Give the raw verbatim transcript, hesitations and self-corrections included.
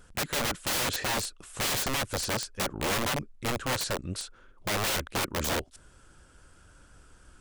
because it follows his force and emphasis at random into a sentence will not get results.